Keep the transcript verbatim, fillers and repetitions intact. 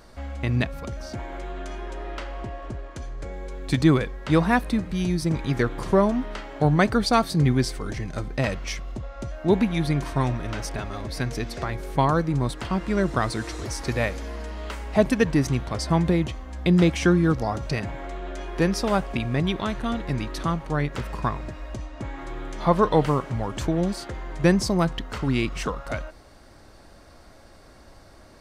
and Netflix. To do it, you'll have to be using either Chrome or Microsoft's newest version of Edge. We'll be using Chrome in this demo since it's by far the most popular browser choice today. Head to the Disney Plus homepage and make sure you're logged in. Then select the menu icon in the top right of Chrome. Hover over More Tools, then select Create Shortcut.